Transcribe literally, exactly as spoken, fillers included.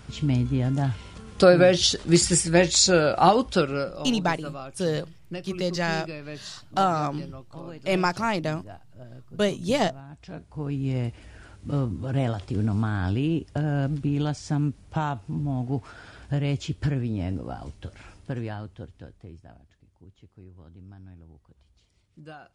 medija, da. To je već, vi ste već autor ovog izdavača. Nekoliko knjiga je već objavljeno. And my client don't. But yeah. Koji je relativno mali, bila sam, pa mogu reći, prvi njegov autor. Prvi autor to te izdavačke kuće koju vodi Manojlo Vukotić. Da,